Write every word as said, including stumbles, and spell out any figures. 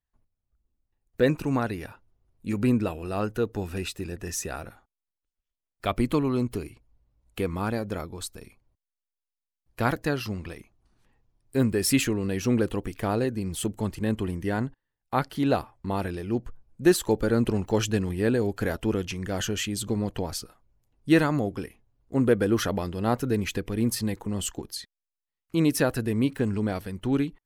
Pentru Maria, iubind la oaltă poveștile de seară. Capitolul unu. Chemarea dragostei. Cartea junglei. În desișul unei jungle tropicale din subcontinentul indian, Achila, marele lup, descoperă într-un coș de nuiele o creatură gingașă și zgomotoasă. Era Mowgli, un bebeluș abandonat de niște părinți necunoscuți. Inițiat de mic în lumea aventurii,